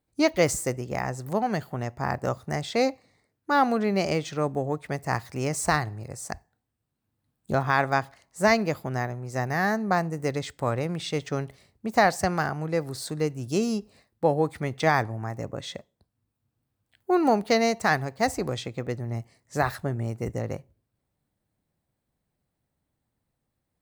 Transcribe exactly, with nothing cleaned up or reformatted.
یه قسط دیگه از وام خونه پرداخت نشه، مامورین اجرا با حکم تخلیه سر میرسن. یا هر وقت زنگ خونه رو میزنن بنده دلش پاره میشه، چون میترسه مأمول وصول دیگه‌ای با حکم جلب اومده باشه. اون ممکنه تنها کسی باشه که بدون زخم معده داره.